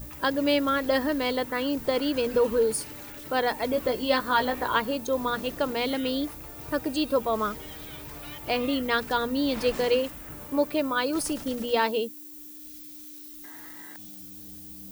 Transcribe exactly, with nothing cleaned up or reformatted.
अॻु में मां ॾह मैल ताईं तरी वेंदो हुयुसि, पर अॼु त इहा हालत आहे जो मां हिक मैल में ई थकिजी थो पवां। अहिड़ी नाकामीअ जे करे मूंखे मायूसी थींदी आहे।